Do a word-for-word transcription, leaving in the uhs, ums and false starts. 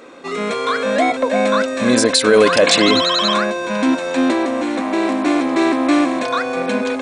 The music's really catchy.